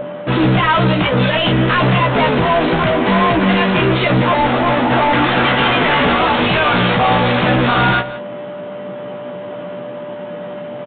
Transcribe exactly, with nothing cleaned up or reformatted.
two thousand eight, I got that boom, boom, boom, that shit boom, boom, boom.